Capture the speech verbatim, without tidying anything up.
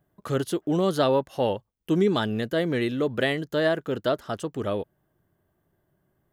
खर्च उणो जावप हो, तुमी मान्यताय मेळिल्लो ब्रँड तयार करतात हाचो पुरावो.